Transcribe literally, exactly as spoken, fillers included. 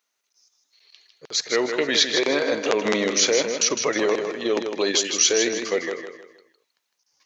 Es creu que visqué entre el Miocè superior i el Plistocè inferior.